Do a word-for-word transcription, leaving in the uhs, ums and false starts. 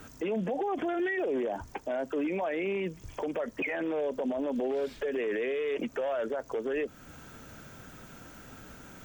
Y un poco después del mediodía, ¿verdad? Estuvimos ahí compartiendo, tomando un poco de tereré y todas esas cosas. Y